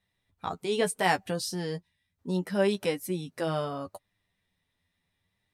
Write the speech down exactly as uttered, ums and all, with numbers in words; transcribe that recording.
好，第一个 step 就是你可以给自己一个